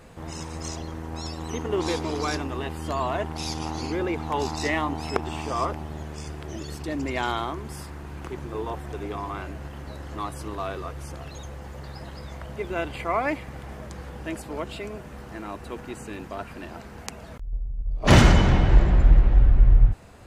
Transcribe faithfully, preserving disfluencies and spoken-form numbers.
Keep a little bit more weight on the left side. Really hold down through the shot and extend the arms, keeping the loft of the iron nice and low like so. Give that a try. Thanks for watching, and I'll talk to you soon. Bye for now.